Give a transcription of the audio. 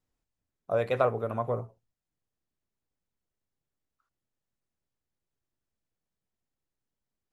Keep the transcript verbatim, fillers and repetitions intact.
A ver qué tal, porque no me acuerdo.